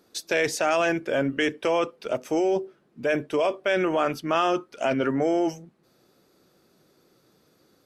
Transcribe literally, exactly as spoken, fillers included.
stay silent and be thought a fool, than to open one's mouth and remove